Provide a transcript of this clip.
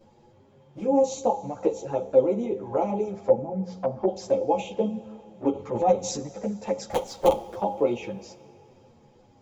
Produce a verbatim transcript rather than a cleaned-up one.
U S stock markets have already rallied for months on hopes that Washington would provide significant tax cuts for corporations.